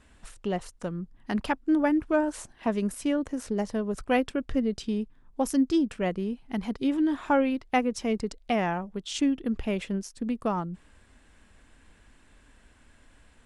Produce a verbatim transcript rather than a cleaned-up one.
left them, and Captain Wentworth, having sealed his letter with great rapidity, was indeed ready, and had even a hurried, agitated air which shewed impatience to be gone.